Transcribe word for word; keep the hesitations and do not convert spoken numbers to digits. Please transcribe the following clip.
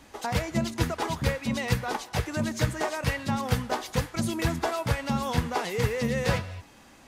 A ella les gusta puro heavy metal, hay que darle chance y agarren la onda. Son presumidas pero buena onda, eh.